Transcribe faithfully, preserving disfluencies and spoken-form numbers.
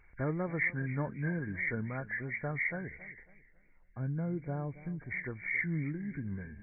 Thou lovest me not nearly so much as thou sayest. I know thou thinkest of soon leaving me.